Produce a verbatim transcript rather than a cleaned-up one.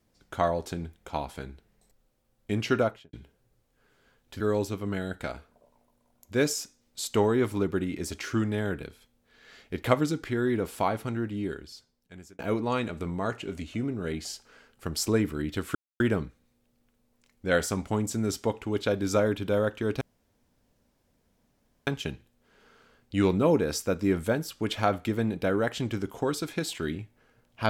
Carlton Coffin. Introduction to Girls of America. This story of liberty is a true narrative. It covers a period of five hundred years and is an outline of the march of the human race from slavery to freedom. There are some points in this book to which I desire to direct your attention. You will notice that the events which have given direction to the course of history have